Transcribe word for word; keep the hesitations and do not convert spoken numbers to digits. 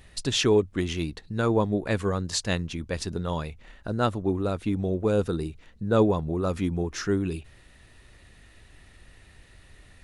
Rest assured, Brigitte, no one will ever understand you better than I. Another will love you more worthily. No one will love you more truly.